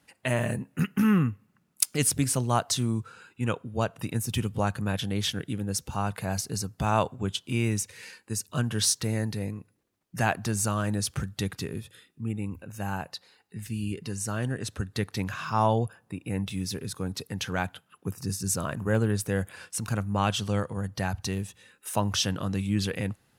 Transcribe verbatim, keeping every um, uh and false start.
And it speaks a lot to, you know, what the Institute of Black Imagination or even this podcast is about, which is this understanding that design is predictive, meaning that the designer is predicting how the end user is going to interact with this design. Rarely is there some kind of modular or adaptive function on the user end.